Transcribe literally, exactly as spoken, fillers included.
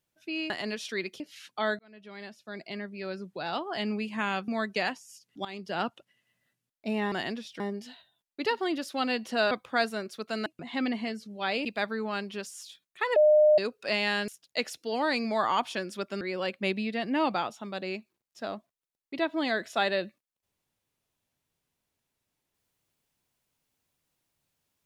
and Ashrita Keefe are going to join us for an interview as well. And we have more guests lined up and the industry. And we definitely just wanted to have a presence within the, him and his wife, keep everyone just kind of loop and exploring more options within the, like maybe you didn't know about somebody. So we definitely are excited.